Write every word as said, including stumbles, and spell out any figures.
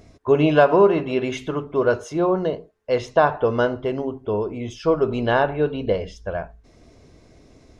Con i lavori di ristrutturazione è stato mantenuto il solo binario di destra.